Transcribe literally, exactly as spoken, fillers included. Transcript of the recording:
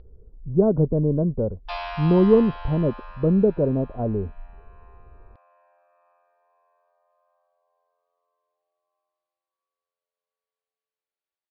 या घटनेनंतर नोयोन स्थानक बंद करण्यात आले.